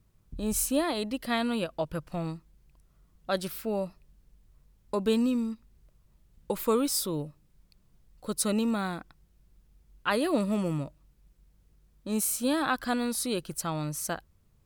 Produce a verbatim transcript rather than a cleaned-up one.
Nsia a edi kan no yɛ Ɔpɛpɔn, Ɔgyefoɔ, Obenim, Oforiso, Kotonima, Ayɛ wo ho mmɔmmɔ. Nsia a aka no nso yɛ Kita wo nsa.